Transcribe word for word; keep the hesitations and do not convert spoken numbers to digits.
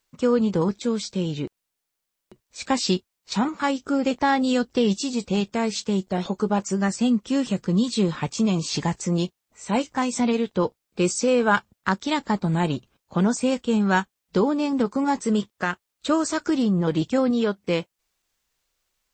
況に同調している。しかし、上海クーデターによって一時停滞していた北伐がせんきゅうひゃくにじゅうはちねんしがつに再開されると、劣勢は明らかとなり、この政権は同年ろくがつみっか、張作霖の離京によって、